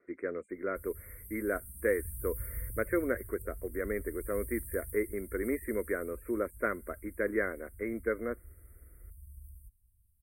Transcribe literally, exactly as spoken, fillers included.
che hanno siglato il testo. Ma c'è una, questa, ovviamente questa notizia è in primissimo piano sulla stampa italiana e internazionale.